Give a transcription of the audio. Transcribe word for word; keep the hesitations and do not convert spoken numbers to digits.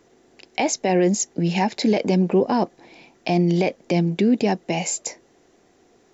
As parents, we have to let them grow up and let them do their best.